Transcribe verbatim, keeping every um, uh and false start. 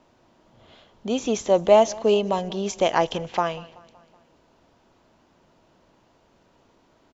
This is the best Kuih Manggis that I can find